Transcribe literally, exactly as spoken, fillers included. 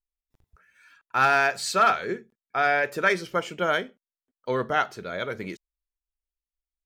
Uh, so, uh, today's a special day, or about today. I don't think it's